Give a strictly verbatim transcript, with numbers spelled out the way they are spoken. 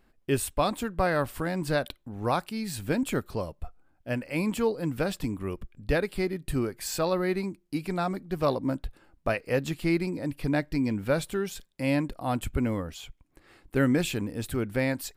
is sponsored by our friends at Rocky's Venture Club, an angel investing group dedicated to accelerating economic development by educating and connecting investors and entrepreneurs. Their mission is to advance